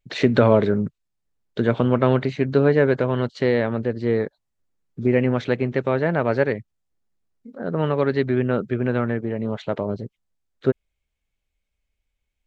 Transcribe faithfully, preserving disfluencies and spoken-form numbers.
সিদ্ধ হওয়ার জন্য। তো যখন মোটামুটি সিদ্ধ হয়ে যাবে তখন হচ্ছে আমাদের যে বিরিয়ানি মশলা কিনতে পাওয়া যায় না বাজারে, আহ, তো মনে করো যে বিভিন্ন বিভিন্ন ধরনের বিরিয়ানি মশলা পাওয়া যায়। তো